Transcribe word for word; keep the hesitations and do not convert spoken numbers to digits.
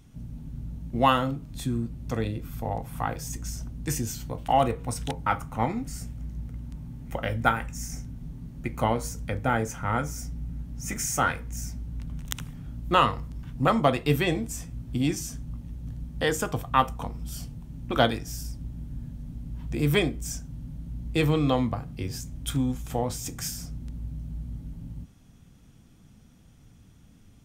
one, two, three, four, five, six. This is for all the possible outcomes for a dice, because a dice has six sides. Now, remember the event is a set of outcomes. Look at this. The event even number is two, four, six.